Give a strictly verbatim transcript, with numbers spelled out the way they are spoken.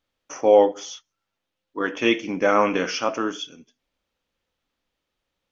folks were taking down their shutters and